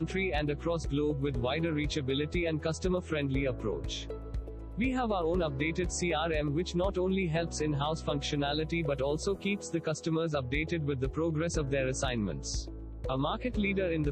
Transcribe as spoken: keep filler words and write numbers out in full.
country and across globe with wider reachability and customer-friendly approach. We have our own updated C R M which not only helps in-house functionality but also keeps the customers updated with the progress of their assignments. A market leader in the